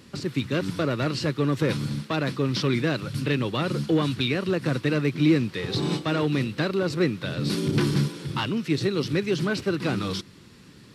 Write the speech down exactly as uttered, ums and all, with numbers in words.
Más eficaz para darse a conocer, para consolidar, renovar o ampliar la cartera de clientes, para aumentar las ventas. Anúnciese en los medios más cercanos.